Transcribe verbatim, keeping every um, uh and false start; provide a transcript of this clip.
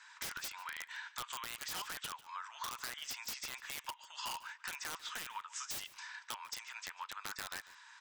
的行为。那作为一个消费者，我们如何在疫情期间可以保护好更加脆弱的自己？那我们今天的节目就跟大家来